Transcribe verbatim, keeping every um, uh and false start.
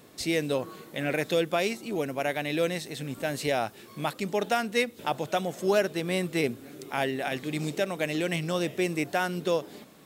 Siendo en el resto del país y bueno, para Canelones es una instancia más que importante. Apostamos fuertemente al, al turismo interno. Canelones no depende tanto